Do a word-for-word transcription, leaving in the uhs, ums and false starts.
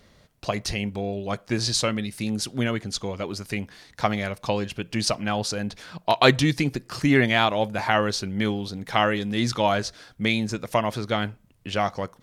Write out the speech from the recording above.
play team ball. Like, there's just so many things. We know we can score. That was the thing coming out of college, but do something else. And I do think that clearing out of the Harris and Mills and Curry and these guys means that the front office is going, Jacques, like,